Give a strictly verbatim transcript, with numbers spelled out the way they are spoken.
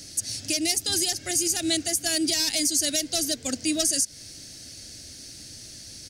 que en estos días precisamente están ya en sus eventos deportivos